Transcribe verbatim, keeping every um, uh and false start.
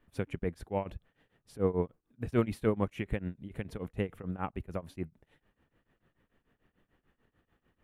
such a big squad. So there's only so much you can you can sort of take from that, because obviously